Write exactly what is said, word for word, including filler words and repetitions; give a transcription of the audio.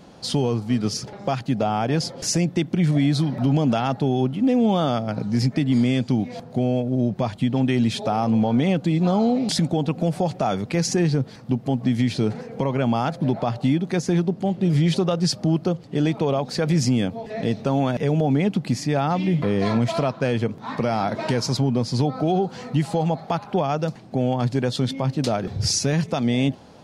suas vidas partidárias, sem ter prejuízo do mandato ou de nenhum desentendimento com o partido onde ele está no momento e não se encontra confortável, quer seja do ponto de vista programático do partido, quer seja do ponto de vista da disputa eleitoral que se avizinha. Então é um momento que se abre, é uma estratégia para que essas mudanças ocorram de forma pactuada com as direções partidárias. Certamente